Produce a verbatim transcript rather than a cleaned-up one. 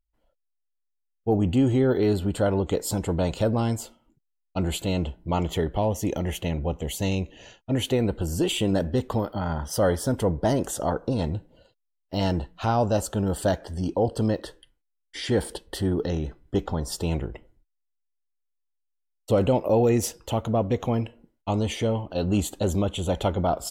What we do here is we try to look at central bank headlines, understand monetary policy, understand what they're saying, understand the position that Bitcoin, uh, sorry, central banks are in, and how that's going to affect the ultimate shift to a Bitcoin standard. So I don't always talk about Bitcoin on this show, at least as much as I talk about